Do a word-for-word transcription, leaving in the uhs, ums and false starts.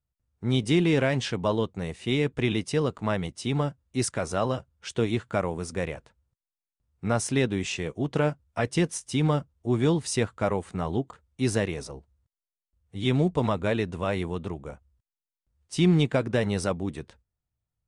Неделей раньше болотная фея прилетела к маме Тима и сказала, что их коровы сгорят. На следующее утро отец Тима увел всех коров на луг и зарезал. Ему помогали два его друга. Тим никогда не забудет,